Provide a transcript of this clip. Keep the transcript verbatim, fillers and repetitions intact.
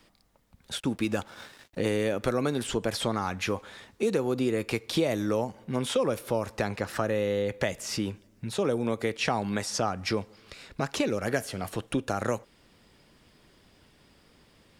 stupida, eh, perlomeno il suo personaggio. Io devo dire che Chiello non solo è forte anche a fare pezzi, non solo è uno che ha un messaggio, ma Chiello, ragazzi, è una fottuta rock.